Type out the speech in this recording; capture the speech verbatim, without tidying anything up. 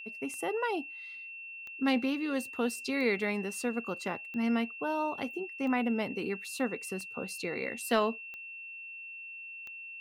like, they said my my baby was posterior during the cervical check. And I'm like, well, I think they might have meant that your cervix is posterior. So